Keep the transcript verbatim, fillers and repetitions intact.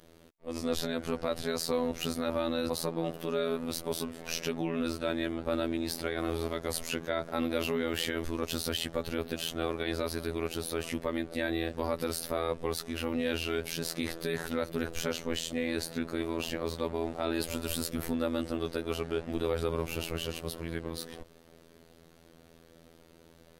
Odznaczenia Pro Patria są przyznawane osobom, które w sposób szczególny, zdaniem pana ministra Jana Józefa Kasprzyka, angażują się w uroczystości patriotyczne, organizację tych uroczystości, upamiętnianie bohaterstwa polskich żołnierzy, wszystkich tych, dla których przeszłość nie jest tylko i wyłącznie ozdobą, ale jest przede wszystkim fundamentem do tego, żeby budować dobrą przyszłość Rzeczypospolitej Polskiej.